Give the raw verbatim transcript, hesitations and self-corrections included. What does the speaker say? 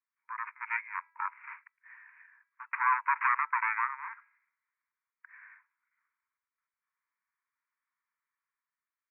बर्फ मिलेगी आपको। तो थोड़ा ऊपर जाना पड़ेगा हमें।